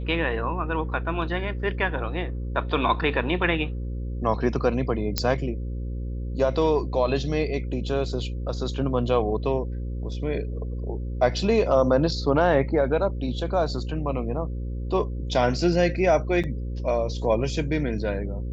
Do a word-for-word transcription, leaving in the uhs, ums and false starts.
के गए हो, अगर वो खत्म हो जाएंगे फिर क्या करोगे? तब तो नौकरी करनी पड़ेगी। नौकरी तो करनी पड़ेगी, एग्जैक्टली exactly. या तो कॉलेज में एक टीचर असिस्टेंट बन जाओ, वो तो उसमें एक्चुअली uh, मैंने सुना है कि अगर आप टीचर का असिस्टेंट बनोगे ना तो चांसेस है कि आपको एक स्कॉलरशिप uh, भी मिल जाएगा।